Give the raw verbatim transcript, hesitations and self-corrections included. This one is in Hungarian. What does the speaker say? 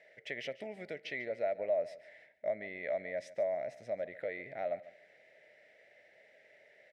És a túlfűtöttség igazából az, ami, ami ezt, a, ezt az amerikai állam